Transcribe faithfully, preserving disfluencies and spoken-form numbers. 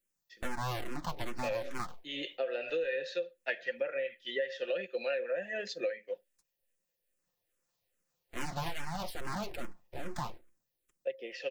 No. Y hablando de eso, aquí en Barranquilla hay zoológico, ¿man? ¿Alguna vez has ido al zoológico? No, no, no, zoológico, nunca. Aquí hay